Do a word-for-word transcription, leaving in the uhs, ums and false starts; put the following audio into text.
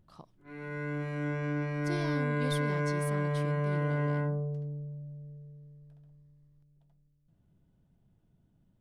口。这样，约书亚击杀了全地的人。